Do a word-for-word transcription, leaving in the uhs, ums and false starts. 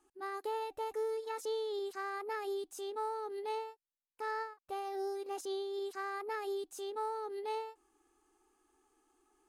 負けて悔しい花一問目、勝って嬉しい花一問目。